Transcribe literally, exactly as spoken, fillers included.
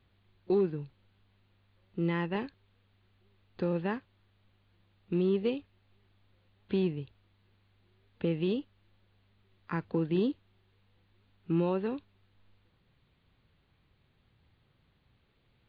udo, nada, toda, mide, pide, pedí, acudí, modo,